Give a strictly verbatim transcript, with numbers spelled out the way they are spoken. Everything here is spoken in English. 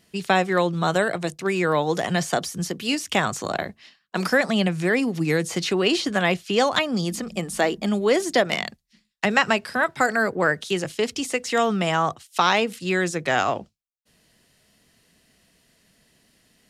thirty-five-year-old mother of a three-year-old and a substance abuse counselor. I'm currently in a very weird situation that I feel I need some insight and wisdom in. I met my current partner at work. He is a fifty-six-year-old male five years ago.